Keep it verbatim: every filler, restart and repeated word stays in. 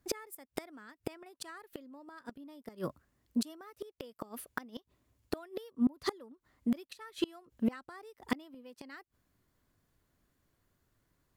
બે હજાર સત્તરમાં તેમણે ચાર ફિલ્મોમાં અભિનય કર્યો, જેમાંથી ટેક ઓફ અને તોન્ડી મુથલુમ દ્રીક્ષાક્ષિયુમ વ્યાપારિક અને વિવેચનાત્મક